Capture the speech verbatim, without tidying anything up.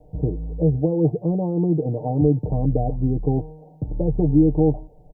troops, as well as unarmored and armored combat vehicles, special vehicles,